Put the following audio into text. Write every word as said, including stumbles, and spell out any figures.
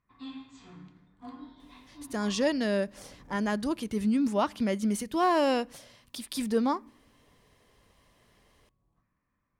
C'était un jeune, euh, un ado qui était venu me voir, qui m'a dit « Mais c'est toi, euh, Kiff Kiff demain ?»